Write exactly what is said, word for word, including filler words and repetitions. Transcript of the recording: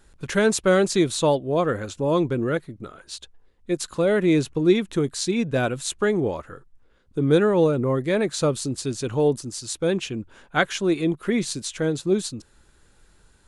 The transparency of salt water has long been recognized. Its clarity is believed to exceed that of spring water. The mineral and organic substances it holds in suspension actually increase its translucency.